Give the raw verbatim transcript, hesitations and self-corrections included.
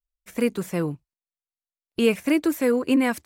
Εχθροί του Θεού. Οι εχθροί του Θεού είναι αυτοί